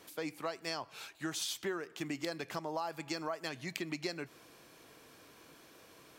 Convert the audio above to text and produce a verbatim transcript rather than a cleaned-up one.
faith right now, your spirit can begin to come alive again right now. You can begin to